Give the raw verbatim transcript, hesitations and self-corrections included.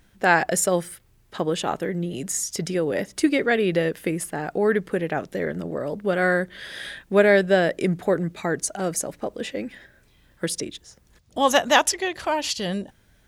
that a self-published author needs to deal with to get ready to face that or to put it out there in the world? What are what are the important parts of self-publishing or stages? Well, that, that's a good question.